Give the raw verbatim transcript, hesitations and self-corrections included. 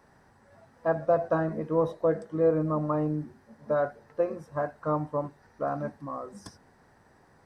At that time, it was quite clear in my mind that things had come from planet Mars.